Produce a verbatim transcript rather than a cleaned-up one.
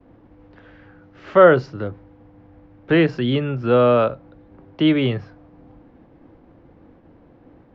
First place in the division.